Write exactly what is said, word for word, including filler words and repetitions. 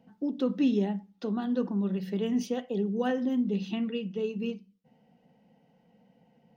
Utopía, tomando como referencia el Walden de Henry David